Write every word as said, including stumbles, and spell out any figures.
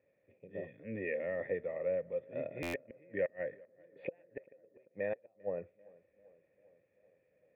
You know? Yeah, yeah, I hate all that, but he, uh, he be all right. Slapjack of the week, man. I got one.